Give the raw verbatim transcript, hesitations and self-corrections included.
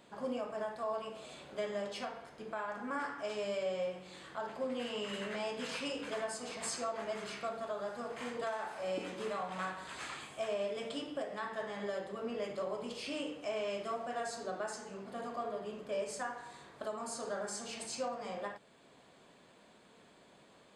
Alcuni operatori del C I O C di Parma e alcuni medici dell'Associazione Medici contro la Tortura eh, di Roma. L'equipe è nata nel duemiladodici ed opera sulla base di un protocollo d'intesa promosso dall'associazione